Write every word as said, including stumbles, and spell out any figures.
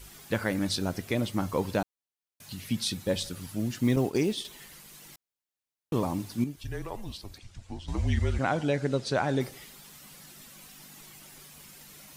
Daar ga je mensen laten kennismaken over dat die fiets het beste vervoersmiddel is. In Nederland moet je een hele andere strategie toepassen. Dan moet je mensen gaan uitleggen dat ze eigenlijk